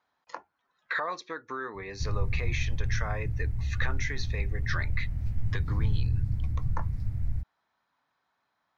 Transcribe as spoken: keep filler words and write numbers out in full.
Carlsberg Brewery is the location to try the country's favorite drink, the Green.